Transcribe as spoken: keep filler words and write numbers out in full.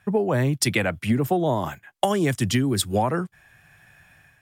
way to get a beautiful lawn. All you have to do is water,